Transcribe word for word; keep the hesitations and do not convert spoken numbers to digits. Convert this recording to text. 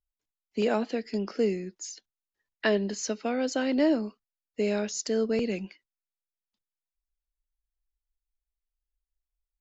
The author concludes, "And so far as I know, they are still waiting".